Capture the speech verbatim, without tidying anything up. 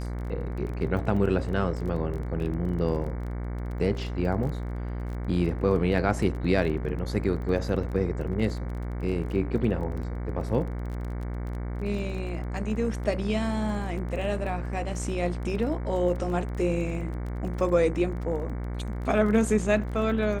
eh, que, que no está muy relacionado encima con, con el mundo tech, digamos. Y después venir a casa y estudiar, y, pero no sé qué, qué voy a hacer después de que termine eso. ¿Qué, qué, qué opinas vos de eso? ¿Te pasó? Eh, ¿A ti te gustaría entrar a trabajar así al tiro o tomarte un poco de tiempo para procesar todo lo,